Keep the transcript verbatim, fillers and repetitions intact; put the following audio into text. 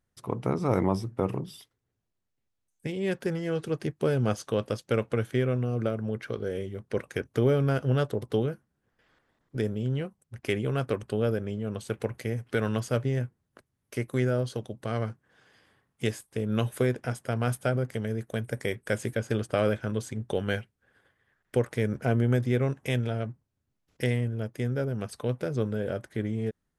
mascotas, además de perros. Sí, he tenido otro tipo de mascotas, pero prefiero no hablar mucho de ello porque tuve una, una tortuga de niño. Quería una tortuga de niño, no sé por qué, pero no sabía qué cuidados ocupaba. Y este, no fue hasta más tarde que me di cuenta que casi casi lo estaba dejando sin comer. Porque a mí me dieron en la, en la tienda de mascotas donde adquirí